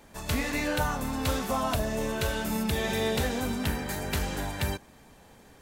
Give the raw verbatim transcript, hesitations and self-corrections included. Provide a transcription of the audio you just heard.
Für die Langeweile.